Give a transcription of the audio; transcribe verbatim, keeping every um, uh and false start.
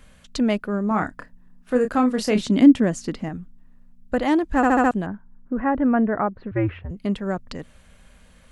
to make a remark, for the conversation interested him, but Anna Pavlovna, who had him under observation, interrupted.